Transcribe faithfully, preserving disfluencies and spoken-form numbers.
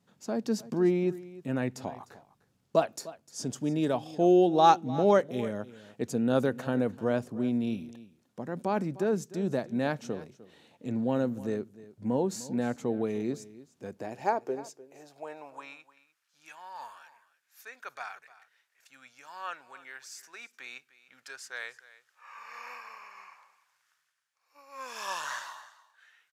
So I just breathe and I talk. But since we need a whole lot more air, it's another kind of breath we need. But our body does do that naturally. And one of the most natural ways that that happens is when we yawn. Think about it. If you yawn when you're sleepy, you just say,